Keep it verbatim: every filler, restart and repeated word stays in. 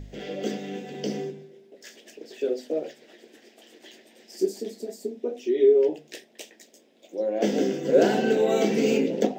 Show's fun. Super chill. Where at? I know I'll be